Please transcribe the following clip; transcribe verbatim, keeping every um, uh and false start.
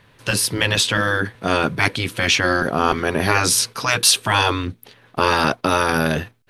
this minister, uh, Becky Fisher, um, and it has clips from uh, uh,